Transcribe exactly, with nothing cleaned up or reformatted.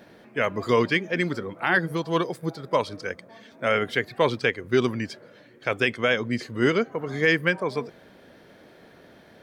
ja, begroting. En die moeten dan aangevuld worden of moeten de pas intrekken. Nou, we hebben gezegd, die pas intrekken willen we niet. Gaat denken wij ook niet gebeuren op een gegeven moment als dat